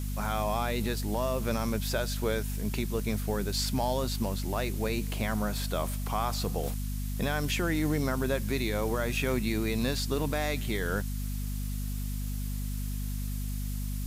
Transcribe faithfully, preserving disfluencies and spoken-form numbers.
how I just love and I'm obsessed with and keep looking for the smallest, most lightweight camera stuff possible. And I'm sure you remember that video where I showed you in this little bag here